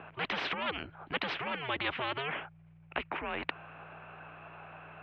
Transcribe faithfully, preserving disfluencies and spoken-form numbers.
Let us run! Let us run, my dear father! I cried.